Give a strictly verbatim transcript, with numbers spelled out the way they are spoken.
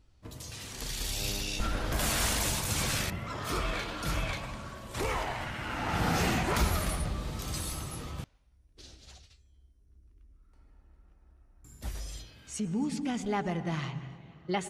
Si buscas la verdad, las